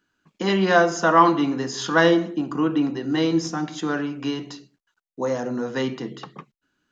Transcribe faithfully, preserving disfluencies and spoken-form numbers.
Areas surrounding the shrine, including the main sanctuary gate, were renovated.